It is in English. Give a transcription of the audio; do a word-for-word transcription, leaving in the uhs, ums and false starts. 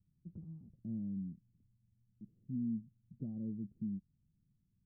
and he got over to